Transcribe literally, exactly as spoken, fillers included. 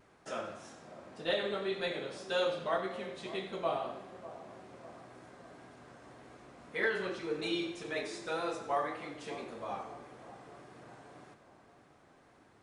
Today we're going to be making a Stubbs barbecue chicken kebab. Here's what you would need to make Stubbs barbecue chicken kebab.